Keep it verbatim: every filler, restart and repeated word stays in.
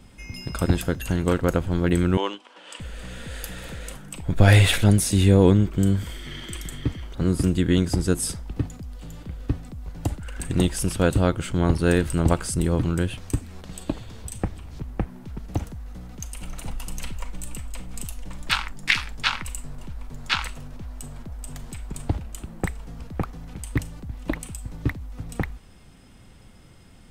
Gerade nicht, weil kein Gold weiter davon, weil die Melonen. Wobei, ich pflanze hier unten. Dann sind die wenigstens jetzt die nächsten zwei Tage schon mal safe. Und dann wachsen die hoffentlich.